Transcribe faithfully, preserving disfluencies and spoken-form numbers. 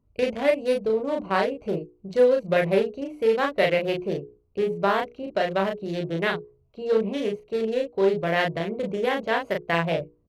इधर ये दोनों भाई थे जो उस बढ़ई की सेवा कर रहे थे, इस बात की परवाह किए बिना कि उन्हें इसके लिए कोई बड़ा दंड दिया जा सकता है।